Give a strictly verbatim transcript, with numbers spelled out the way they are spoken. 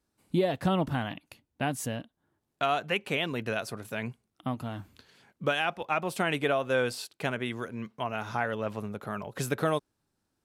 Yeah, kernel panic. That's it. Uh, they can lead to that sort of thing. Okay. But Apple Apple's trying to get all those kind of be written on a higher level than the kernel, because the kernel